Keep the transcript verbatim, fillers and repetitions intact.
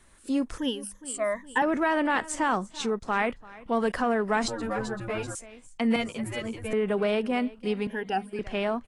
You please, sir. I would rather not tell, she replied, while the color rushed over her face, and then instantly faded away again, leaving her deathly pale.